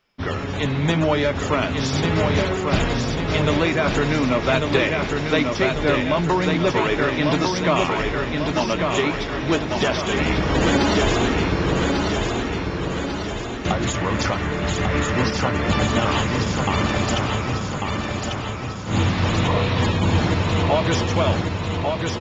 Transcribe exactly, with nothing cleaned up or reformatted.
In Mimoyek, France. In Mimoyek, France. In the late afternoon of that day, they take their lumbering liberator into the sky on a date with destiny. I was Rotron. I was Rotron. August twelfth. August